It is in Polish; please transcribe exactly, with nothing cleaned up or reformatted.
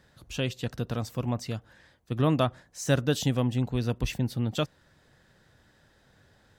przejść, jak ta transformacja wygląda. Serdecznie Wam dziękuję za poświęcony czas.